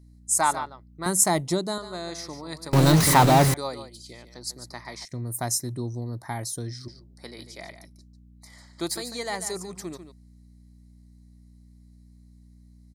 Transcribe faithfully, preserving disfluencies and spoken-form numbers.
سلام، من سجادم و شما احتمالاً خبر دارید که قسمت هشتم فصل دوم پرساژ رو پلی کردید. لطفاً یه لحظه روتون